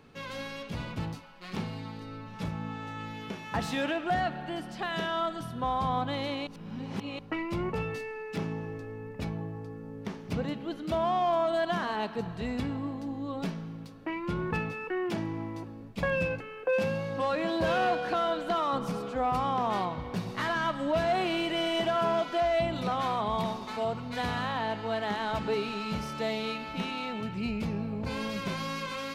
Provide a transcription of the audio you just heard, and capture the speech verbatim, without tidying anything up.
I should have left this town this morning, but it was more than I could do. For your love comes on so strong, and I've waited all day long for tonight when I'll be staying here with you.